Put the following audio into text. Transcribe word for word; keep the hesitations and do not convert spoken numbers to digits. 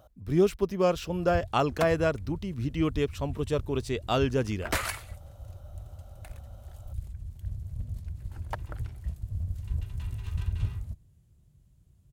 বৃহস্পতিবার সন্ধ্যায় আল কায়েদার দুটি ভিডিও টেপ সম্প্রচার করেছে আল জাজিরা।